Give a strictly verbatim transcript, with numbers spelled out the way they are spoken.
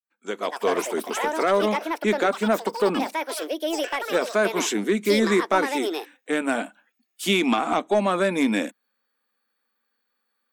δεκαοκτώ ώρες το εικοσιτετράωρο ή κάποιοι να αυτοκτονούν. Αυτά έχουν συμβεί και ήδη υπάρχει, ε, αυτά έχουν συμβεί και ήδη υπάρχει ένα κύμα, ακόμα δεν είναι